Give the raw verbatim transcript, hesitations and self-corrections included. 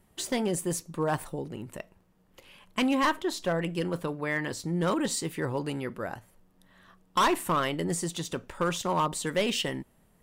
First thing is this breath holding thing. And you have to start again with awareness. Notice if you're holding your breath. I find, and this is just a personal observation,